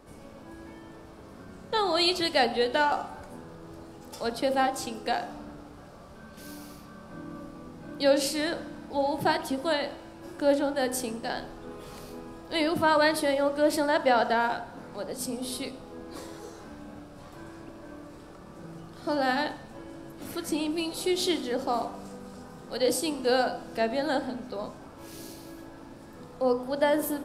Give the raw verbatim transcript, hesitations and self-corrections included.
但我一直感觉到我缺乏情感，有时我无法体会歌中的情感，也无法完全用歌声来表达我的情绪。后来父亲因病去世之后，我的性格改变了很多。我孤单自